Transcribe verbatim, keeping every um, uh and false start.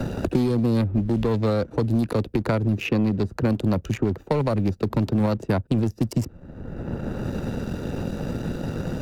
Planujemy budowę chodnika od piekarni wsiennej do skrętu na przysiłek Folwark. Jest to kontynuacja inwestycji